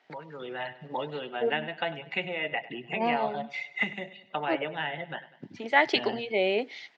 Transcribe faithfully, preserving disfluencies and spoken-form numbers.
Mỗi người mà mỗi người mà nó nó có những cái đặc điểm khác nhau thôi, Ừm. không ai giống ai hết mà. Chính xác, chị cũng À. nghĩ thế.